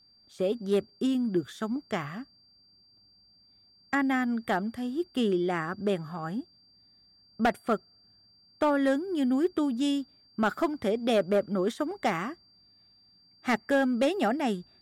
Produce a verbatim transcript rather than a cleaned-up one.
sẽ dẹp yên được sóng cả. A Nan cảm thấy kỳ lạ bèn hỏi: Bạch Phật, to lớn như núi Tu Di mà không thể đè bẹp nổi sóng cả. Hạt cơm bé nhỏ này